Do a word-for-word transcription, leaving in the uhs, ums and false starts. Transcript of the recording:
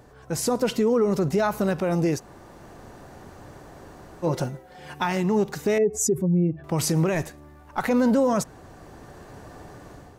Dhe sot është i ulur në të djathtë e Perëndisë. Botën. Ai nuk do të kthehet si fëmijë, por si mbret. A ke menduar